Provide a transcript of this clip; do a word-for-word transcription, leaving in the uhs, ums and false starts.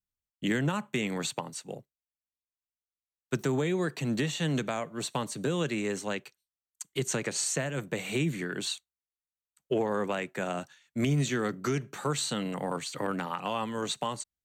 You're not being responsible. But the way we're conditioned about responsibility is like, it's like a set of behaviors, or like uh, means you're a good person or or not. Oh, I'm a responsible